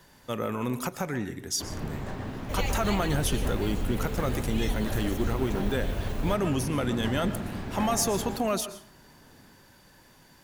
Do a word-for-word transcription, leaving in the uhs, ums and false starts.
나라로는 카타르를 얘기를 했습니다. 카타르만이 할 수 있다고 그 카타르한테 굉장히 강력하게 요구를 하고 있는데 그 말은 무슨 말이냐면 하마스와 소통할 수